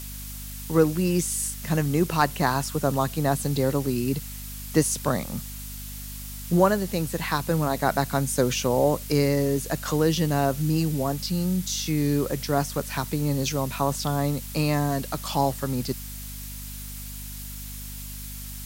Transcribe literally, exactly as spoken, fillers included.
release kind of new podcasts with Unlocking Us and Dare to Lead this spring. One of the things that happened when I got back on social is a collision of me wanting to address what's happening in Israel and Palestine and a call for me to